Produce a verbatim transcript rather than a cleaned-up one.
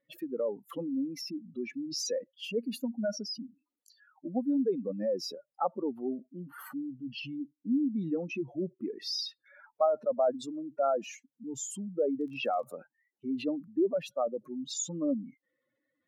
Federal Fluminense dois mil e sete. E a questão começa assim. O governo da Indonésia aprovou um fundo de um bilhão de rúpias para trabalhos humanitários no sul da ilha de Java, região devastada por um tsunami.